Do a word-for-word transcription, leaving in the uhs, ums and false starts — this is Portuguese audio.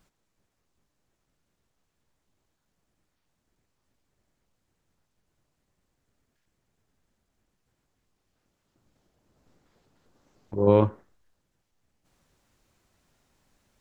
Boa.